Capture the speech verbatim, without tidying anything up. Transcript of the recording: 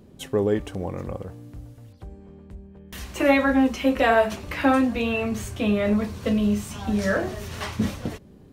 Let's relate to one another. Today we're going to take a cone beam scan with Denise here.